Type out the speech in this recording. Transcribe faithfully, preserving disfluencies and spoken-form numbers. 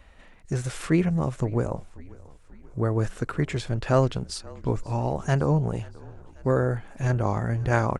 is the freedom of the will, wherewith the creatures of intelligence, both all and only, were and are endowed.